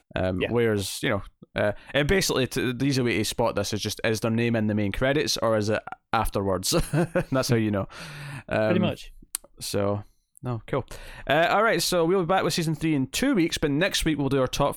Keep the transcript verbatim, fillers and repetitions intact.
Um, yeah. Whereas, you know, uh, and basically to, the easy way to spot this is just, is their name in the main credits or is it afterwards? That's how you know. Um, Pretty much. So, no, cool. Uh, all right, so we'll be back with season three in two weeks, but next week we'll do our top